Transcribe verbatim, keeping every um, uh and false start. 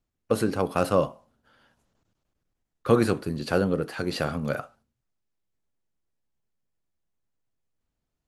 버스를 타고 가서 거기서부터 이제 자전거를 타기 시작한 거야.